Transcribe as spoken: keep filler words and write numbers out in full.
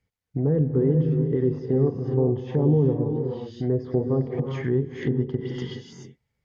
Maelbrigh et les siens vendent chèrement leur vie, mais sont vaincus, tués et décapités.